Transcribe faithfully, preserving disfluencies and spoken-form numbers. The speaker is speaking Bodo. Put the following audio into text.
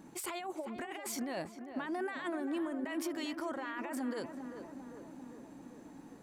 सायाव हब्रागासिनो मानोना आं नोंनि मोनदांथि गैयैखौ रागा जोंदों।